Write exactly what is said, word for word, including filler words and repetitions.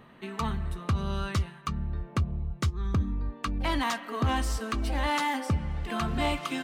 You want to hold ya. Mm. And I go out so just don't make you